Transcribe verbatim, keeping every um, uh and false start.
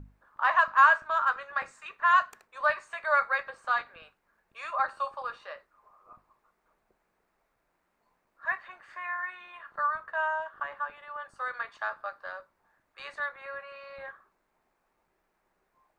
I have asthma, I'm in my C PAP, you light a cigarette right beside me. You are so full of shit. Hi Pink Fairy, Veruca, hi, how you doing? Sorry my chat fucked up. Bees are beauty.